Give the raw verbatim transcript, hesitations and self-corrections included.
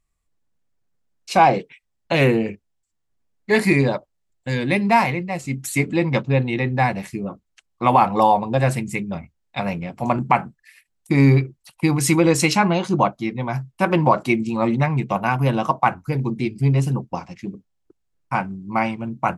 ใช่เออก็คือแบบเออเล่นได้เล่นได้ซิปซิปเล่นกับเพื่อนนี้เล่นได้แต่คือแบบระหว่างรอมันก็จะเซ็งๆหน่อยอะไรเงี้ยเพราะมันปั่นคือคือ Civilization มันก็คือบอร์ดเกมใช่ไหมถ้าเป็นบอร์ดเกมจริงเรานั่งอยู่ต่อหน้าเพื่อนแล้วก็ปั่นเพื่อนกุนตีนเพื่อนได้สนุกกว่าแต่คือผ่านไมค์มันปั่น